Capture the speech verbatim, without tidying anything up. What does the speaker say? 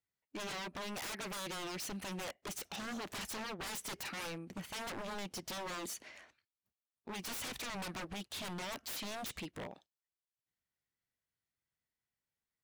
you know, being aggravated or something, that it's all, that's all wasted time. The thing that we need to do is, we just have to remember we cannot change people.